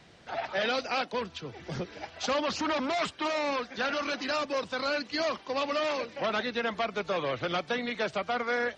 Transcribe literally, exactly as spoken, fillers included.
El otro... Ah, corcho. ¡Somos unos monstruos! ¡Ya nos retiramos! ¡Cerrar el kiosco! ¡Vámonos! Bueno, aquí tienen parte todos. En la técnica esta tarde,